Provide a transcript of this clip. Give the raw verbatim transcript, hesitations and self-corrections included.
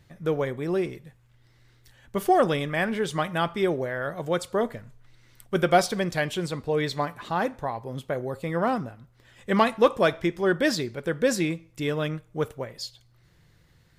the way we lead. Before Lean, managers might not be aware of what's broken. With the best of intentions, employees might hide problems by working around them. It might look like people are busy, but they're busy dealing with waste.